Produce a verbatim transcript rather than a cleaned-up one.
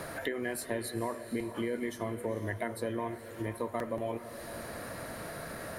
Effectiveness has not been clearly shown for metaxalone, methocarbamol,